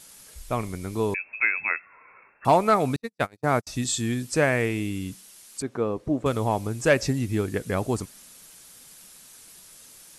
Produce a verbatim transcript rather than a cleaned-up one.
让你们能够。好，那我们先讲一下，其实在这个部分的话，我们在前几题有聊过什么？